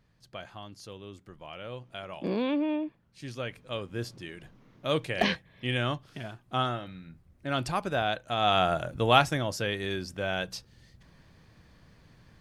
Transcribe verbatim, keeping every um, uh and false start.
It's by Han Solo's bravado at all. Mm-hmm. She's like, oh, this dude. Okay. You know? Yeah. Um, and on top of that, uh, the last thing I'll say is that